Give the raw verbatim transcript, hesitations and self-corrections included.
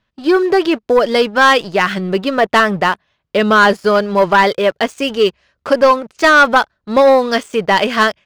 ꯌꯨꯝꯗꯒꯤ ꯄꯣꯠ ꯂꯩꯕ ꯌꯥꯍꯟꯕꯒꯤ ꯃꯇꯥꯡꯗ ꯑꯦꯃꯥꯖꯣꯟ ꯃꯣꯕꯥꯏꯜ ꯑꯦꯞ ꯑꯁꯤꯒꯤ ꯈꯨꯗꯣꯡꯆꯥꯕ ꯃꯑꯣꯡ ꯑꯁꯤꯗ ꯑꯩꯍꯥꯛ